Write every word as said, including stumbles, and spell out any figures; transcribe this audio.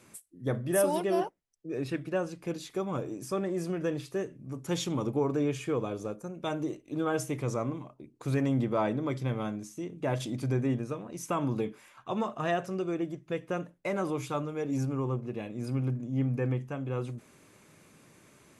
Ya birazcık evet, Sonra e, şey birazcık karışık ama sonra İzmir'den işte taşınmadık. Orada yaşıyorlar zaten. Ben de üniversiteyi kazandım. Kuzenin gibi aynı makine mühendisliği. Gerçi İTÜ'de değiliz ama İstanbul'dayım. Ama hayatımda böyle gitmekten en az hoşlandığım yer İzmir olabilir. Yani İzmirliyim demekten birazcık